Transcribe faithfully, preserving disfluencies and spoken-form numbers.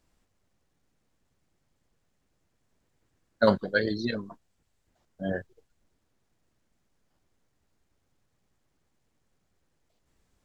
Não, pela região. É.